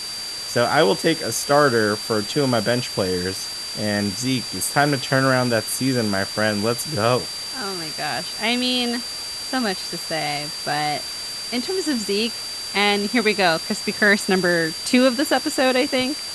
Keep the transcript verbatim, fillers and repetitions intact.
So I will take a starter for two of my bench players. And Zeke, it's time to turn around that season, my friend. Let's go. Oh my gosh. I mean, so much to say. But in terms of Zeke, and here we go, Crispy Curse number two of this episode, I think.